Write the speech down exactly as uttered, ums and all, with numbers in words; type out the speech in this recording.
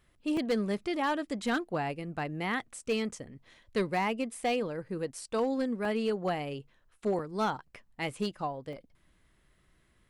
He had been lifted out of the junk wagon by Matt Stanton, the ragged sailor who had stolen Ruddy away, for luck, as he called it.